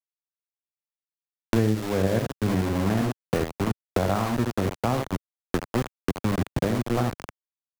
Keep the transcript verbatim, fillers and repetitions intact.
place where in a human setting surrounded by thousands of people speaking the same language.